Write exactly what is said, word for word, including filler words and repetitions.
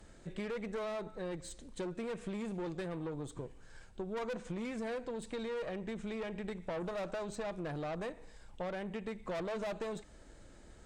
कीड़े की जो चलती है फ्लीज बोलते हैं हम लोग उसको, तो वो अगर फ्लीज है तो उसके लिए एंटी फ्ली एंटीटिक पाउडर आता है, उससे आप नहला दें, और एंटीटिक कॉलर्स आते हैं